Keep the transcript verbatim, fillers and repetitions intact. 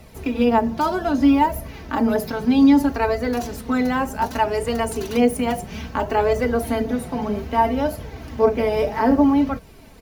que llegan todos los días a nuestros niños a través de las escuelas, a través de las iglesias, a través de los centros comunitarios, porque algo muy importante